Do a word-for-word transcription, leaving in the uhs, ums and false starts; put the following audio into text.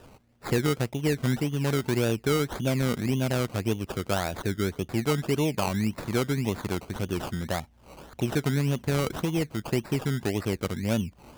세계 각국의 경제 규모를 고려할 때 지난해 우리나라 가계부채가 세계에서 두 번째로 많이 줄어든 것으로 조사됐습니다. 국제금융협회와 세계부채 최신 보고서에 따르면